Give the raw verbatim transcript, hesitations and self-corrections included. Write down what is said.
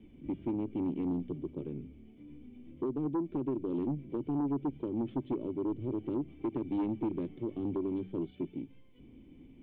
ব্রিফিংয়ে তিনি এ মন্তব্য করেন। ওবায়দুল কাদের বলেন, গতানুগতিক কর্মসূচি অবরোধ হরতাল এটা বিএনপির ব্যর্থ আন্দোলনের ফলশ্রুতি।